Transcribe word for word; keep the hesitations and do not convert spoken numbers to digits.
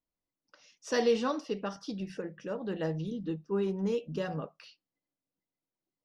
Sa légende fait partie du folklore de la ville de Pohéné-Gamok.